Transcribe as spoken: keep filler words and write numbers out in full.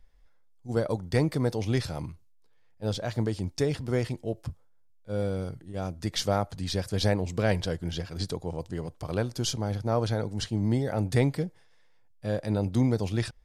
hoe wij ook denken met ons lichaam. En dat is eigenlijk een beetje een tegenbeweging op uh, ja, Dick Swaap die zegt, wij zijn ons brein, zou je kunnen zeggen. Er zit ook wel wat, weer wat parallellen tussen, maar hij zegt, nou, we zijn ook misschien meer aan denken uh, en aan doen met ons lichaam.